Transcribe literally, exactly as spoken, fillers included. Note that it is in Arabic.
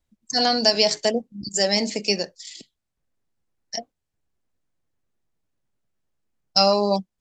مثلا ده بيختلف من زمان في كده. او